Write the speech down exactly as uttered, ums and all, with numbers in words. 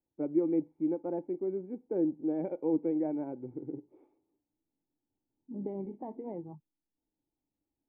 para biomedicina parecem coisas distantes, né? Ou estou enganado? Bem distante mesmo.